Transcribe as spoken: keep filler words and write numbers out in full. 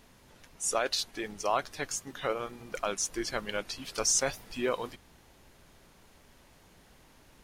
Seit den Sargtexten können als Determinativ das Seth-Tier und